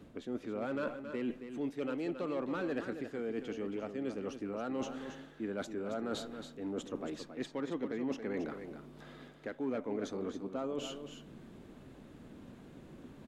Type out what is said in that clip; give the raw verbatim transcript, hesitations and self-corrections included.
Presión ciudadana del funcionamiento normal del ejercicio de derechos y obligaciones de los ciudadanos y de las ciudadanas en nuestro país. Es por eso que pedimos que venga, que acuda al Congreso de los Diputados,